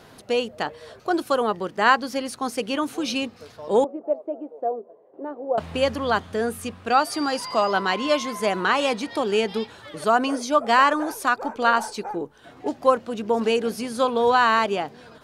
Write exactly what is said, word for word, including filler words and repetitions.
suspeita. Quando foram abordados, eles conseguiram fugir. Houve perseguição na rua Pedro Latance, próximo à escola Maria José Maia de Toledo. Os homens jogaram o saco plástico. O corpo de bombeiros isolou a área.